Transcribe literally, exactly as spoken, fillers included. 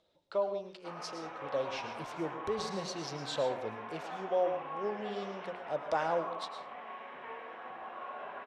going into liquidation, if your business is insolvent, if you are worrying about